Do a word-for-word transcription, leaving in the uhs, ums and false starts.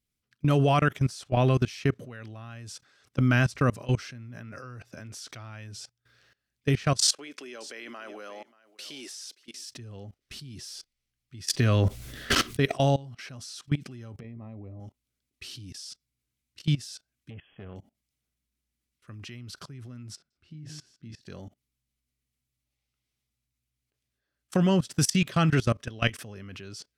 No water can swallow the ship where lies the master of ocean and earth and skies. They shall sweetly obey my will. Peace, be still. Peace, be still. They all shall sweetly obey my will. Peace, peace, be still. From James Cleveland's Peace, Be Still. For most, the sea conjures up delightful images.